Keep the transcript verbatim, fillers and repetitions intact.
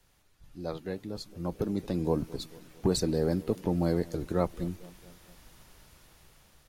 Las reglas no permiten golpes, pues el evento promueve el grappling.